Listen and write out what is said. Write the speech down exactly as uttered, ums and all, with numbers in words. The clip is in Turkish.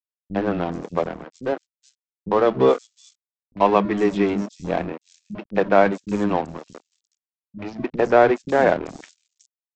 en önemli parametre. Bu araba alabileceğin, yani bir tedarikçinin olması. Biz bir tedarikçi ayarlamıştık.